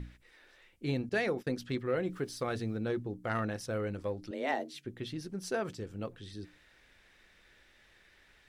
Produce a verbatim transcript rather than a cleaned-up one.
Ian Dale thinks people are only criticising the noble Baroness Owen of Old Liege because she's a Conservative and not because she's